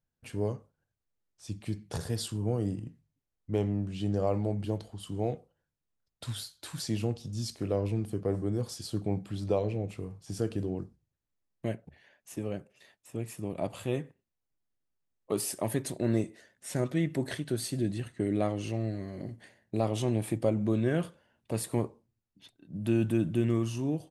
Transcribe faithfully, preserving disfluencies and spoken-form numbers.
tu vois, c'est que très souvent, et même généralement bien trop souvent, tous, tous ces gens qui disent que l'argent ne fait pas le bonheur, c'est ceux qui ont le plus d'argent, tu vois. C'est ça qui est drôle. Ouais, c'est vrai. C'est vrai que c'est drôle. Après, euh, c'est- en fait, on est, c'est un peu hypocrite aussi de dire que l'argent, euh, l'argent ne fait pas le bonheur, parce que de, de, de nos jours,